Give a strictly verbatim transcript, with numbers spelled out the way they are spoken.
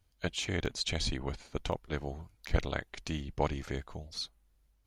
It shared its chassis with the top-level Cadillac D body vehicles.